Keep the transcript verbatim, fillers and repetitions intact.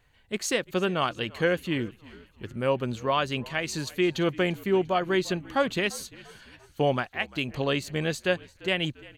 except for the nightly curfew. With Melbourne's rising cases feared to have been fuelled by recent protests, former acting police minister Danny